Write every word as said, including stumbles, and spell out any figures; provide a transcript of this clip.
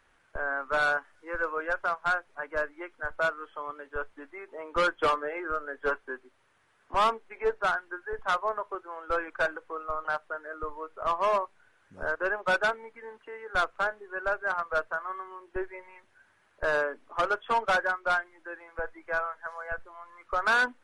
و یه روایت هم هست اگر یک نفر رو شما نجات بدید انگار جامعه رو نجات بدید. ما هم دیگه به اندازه توان خودمون لا یکلف الله نفسا الا وسعها داریم قدم میگیریم که یه لبخندی به لب هموطنانمون ببینیم. حالا چون قدم برمیداریم و دیگران حمایتمون میکنن